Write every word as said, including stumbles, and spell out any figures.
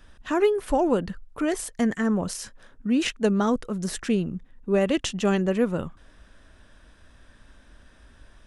Hurrying forward, Chris and Amos reached the mouth of the stream, where it joined the river.